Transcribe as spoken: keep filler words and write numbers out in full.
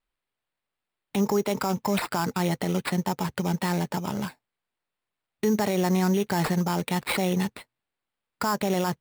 En kuitenkaan koskaan ajatellut sen tapahtuvan tällä tavalla. Ympärilläni on likaisen valkeat seinät. Kaakelilattia